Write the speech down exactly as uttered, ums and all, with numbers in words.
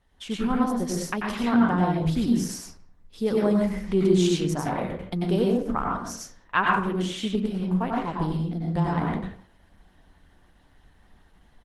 She promised this, I cannot die in peace. He at length did as she desired, and gave the promise, after which she became quite happy and died.